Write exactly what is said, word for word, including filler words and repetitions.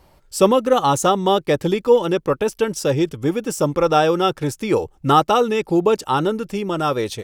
સમગ્ર આસામમાં કેથલિકો અને પ્રોટેસ્ટન્ટ સહિત વિવિધ સંપ્રદાયોના ખ્રિસ્તીઓ નાતાલને ખૂબ જ આનંદથી મનાવે છે.